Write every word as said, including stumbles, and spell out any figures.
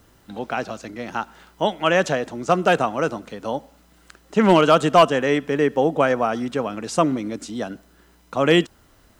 唔好解錯聖經嚇。好，我哋一齊同心低頭，我哋同祈禱。天父，我哋再一次多謝你，俾你寶貴話語作為我哋生命嘅指引。求你